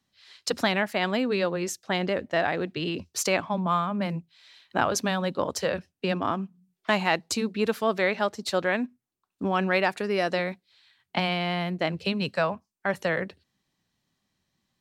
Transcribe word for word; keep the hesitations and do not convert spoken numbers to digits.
to plan our family. We always planned it that I would be stay-at-home mom, and that was my only goal, to be a mom. I had two beautiful, very healthy children, one right after the other, and then came Nico, our third.